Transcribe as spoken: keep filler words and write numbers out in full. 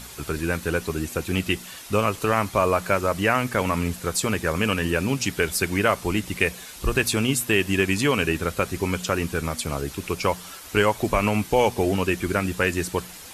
Il presidente eletto degli Stati Uniti Donald Trump alla Casa Bianca, un'amministrazione che almeno negli annunci perseguirà politiche protezioniste e di revisione dei trattati commerciali internazionali. Tutto ciò preoccupa non poco uno dei più grandi paesi esportatori